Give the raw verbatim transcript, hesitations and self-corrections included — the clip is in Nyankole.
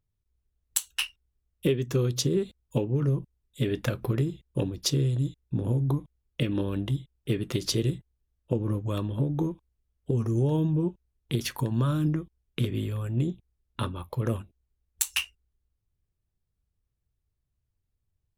ebitookye, oburo, ebitakuri, omuceeri, muhogo, emondi, ebitekere, oburo bwa muhogo, oruwombo, ekikomando, ebiyooni, amakoroni.